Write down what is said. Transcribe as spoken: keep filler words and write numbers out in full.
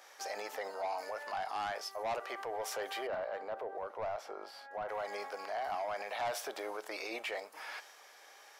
Is anything wrong with my eyes? A lot of people will say, gee, I, I never wore glasses. Why do I need them now? And it has to do with the aging.